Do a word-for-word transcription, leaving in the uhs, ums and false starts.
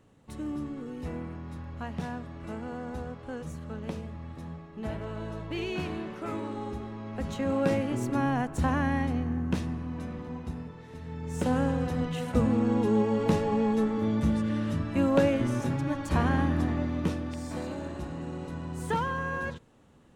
To you I have purposefully never been cruel, but you waste my time. Such fools, you waste my time.